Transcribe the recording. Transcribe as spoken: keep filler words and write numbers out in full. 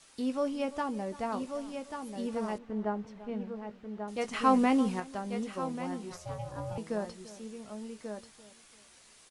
Evil he had done, no doubt. Evil he had done, no evil doubt. had been done to him. Evil had been done Yet to how him. many have done Yet evil? How many receiving only good? Receiving only good.